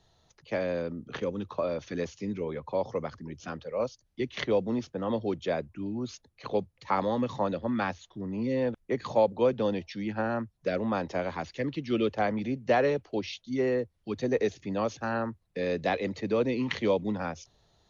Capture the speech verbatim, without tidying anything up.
که خیابون فلسطین رو یا کاخ رو وقتی میرید سمت راست، یک خیابونی است به نام حجت دوست که خب تمام خانه ها مسکونیه. یک خوابگاه دانشجویی هم در اون منطقه هست. کمی که جلوتر میرید در پشتی هتل اسپیناس هم در امتداد این خیابون هست.